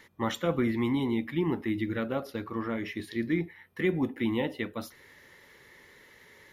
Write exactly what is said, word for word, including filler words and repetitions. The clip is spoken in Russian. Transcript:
Масштабы изменения климата и деградация окружающей среды требуют принятия последовательных